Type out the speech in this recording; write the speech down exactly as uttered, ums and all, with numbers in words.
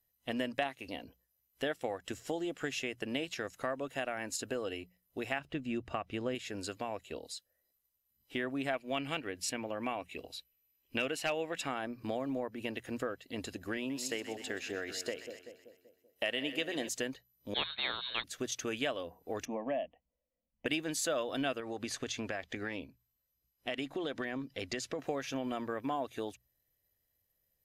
and then back again. Therefore, to fully appreciate the nature of carbocation stability, we have to view populations of molecules. Here we have one hundred similar molecules. Notice how over time, more and more begin to convert into the green, stable tertiary state. At any given instant, one will switch to a yellow or to a red. But even so, another will be switching back to green. At equilibrium, a disproportional number of molecules